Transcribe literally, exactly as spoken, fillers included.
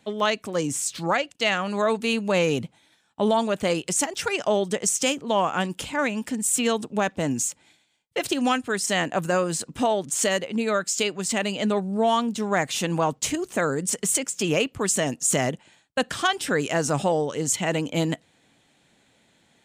likely strike down Roe v. Wade, along with a century-old state law on carrying concealed weapons. fifty-one percent of those polled said New York State was heading in the wrong direction, while two-thirds, sixty-eight percent, said the country as a whole is heading in